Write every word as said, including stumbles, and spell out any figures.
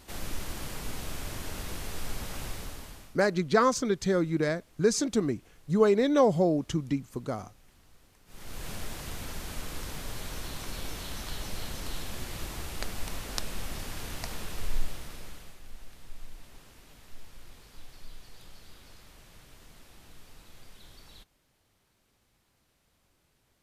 Magic Johnson to tell you that. Listen to me. You ain't in no hole too deep for God.